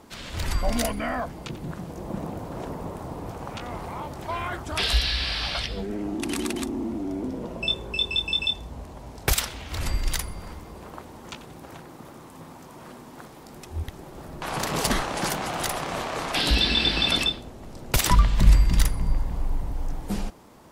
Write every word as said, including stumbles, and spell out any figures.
Someone there! I'll fight you!